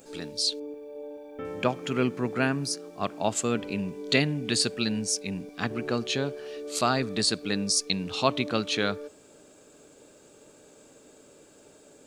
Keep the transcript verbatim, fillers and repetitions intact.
disciplines. Doctoral programs are offered in ten disciplines in agriculture, five disciplines in horticulture,